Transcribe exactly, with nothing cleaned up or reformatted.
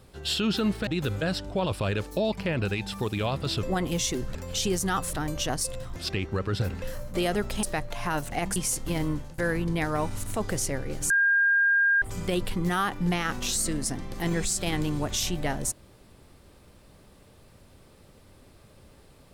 Susan Fenby, the best qualified of all candidates for the office of one issue. She is not on just state representative. The other candidates have expertise in very narrow focus areas. They cannot match Susan, understanding what she does.